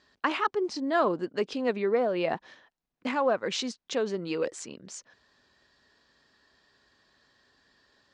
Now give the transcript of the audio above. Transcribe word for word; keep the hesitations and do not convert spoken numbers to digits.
I happen to know that the King of Euralia. However, she's chosen you, it seems.